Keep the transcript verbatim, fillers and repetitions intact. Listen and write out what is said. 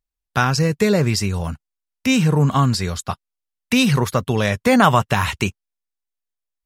pääsee televisioon. Tihrun ansiosta. Tihrusta tulee Tenava-tähti.